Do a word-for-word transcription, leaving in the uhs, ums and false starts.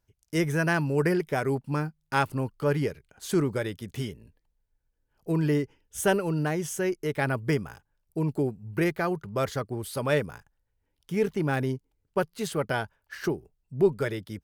एकजना मोडेलका रूपमा आफ्नो करियर सुरु गरेकी थिइन्। उनले सन् उन्नाइस सय एकानब्बेमा उनको ब्रेकआउट वर्षको समयमा कीर्तिमानी पच्चिसवटा सो बुक गरेकी